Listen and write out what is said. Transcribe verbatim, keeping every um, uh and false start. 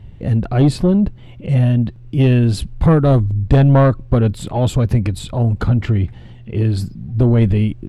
and Iceland, and is part of Denmark, but it's also, I think, its own country, is the way they